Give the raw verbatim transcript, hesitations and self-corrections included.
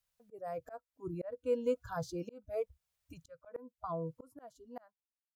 गिरायकाक courier केल्ली खाशेली भेट तिचे कडेन पावूंकच नाशिल्ल्यान